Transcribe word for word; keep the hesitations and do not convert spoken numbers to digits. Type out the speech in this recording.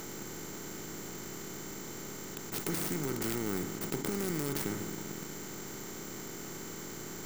спасибо джой спокойной ночи